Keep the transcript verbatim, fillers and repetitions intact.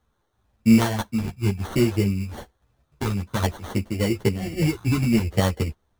not the decisions inside the situation. What do you mean, Kathy?